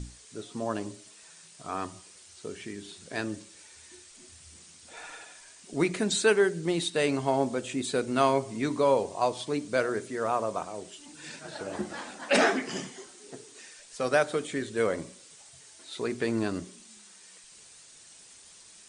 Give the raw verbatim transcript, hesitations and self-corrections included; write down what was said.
this morning. Um, so she's, and we considered me staying home, but she said, no, you go. I'll sleep better if you're out of the house. So, so that's what she's doing, sleeping and